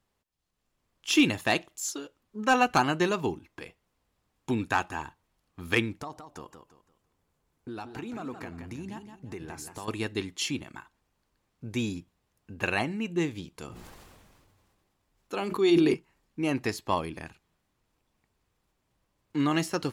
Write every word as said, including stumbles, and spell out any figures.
Cinefacts dalla Tana della Volpe, puntata ventotto. La prima locandina della storia del cinema di Danny DeVito. Tranquilli, niente spoiler. Non è stato